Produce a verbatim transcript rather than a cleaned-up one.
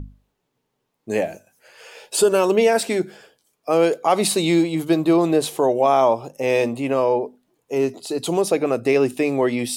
Yeah. So now let me ask you, uh, obviously you, you've been doing this for a while, and, you know, it's, it's almost like on a daily thing where you